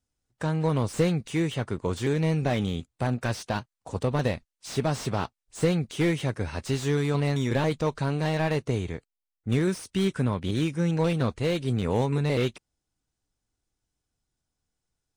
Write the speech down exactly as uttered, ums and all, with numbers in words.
刊後のせんきゅうひゃくごじゅうねんだいに一般化した言葉で、しばしば、せんきゅうひゃくはちじゅうよねん由来と考えられている。ニュースピークの B 群語彙の定義におおむね影響。